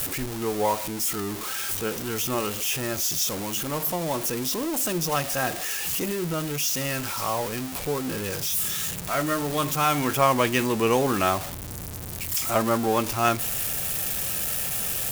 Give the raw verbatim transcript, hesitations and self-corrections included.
People go walking through, there's not a chance that someone's going to fall on things, little things like that. You need to understand how important it is. I remember one time, we were talking about getting a little bit older now, I remember one time